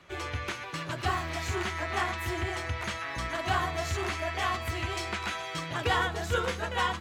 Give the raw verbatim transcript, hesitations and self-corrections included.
Agata szuka pracy, Agata szuka pracy, Agata szuka pracy.